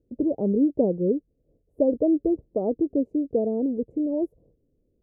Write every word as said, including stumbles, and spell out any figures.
اوترٕ امریکہ گٔے سڑکن پٮ۪ٹھ فاقہٕ کٔشی کران وٕچھنۍ اوس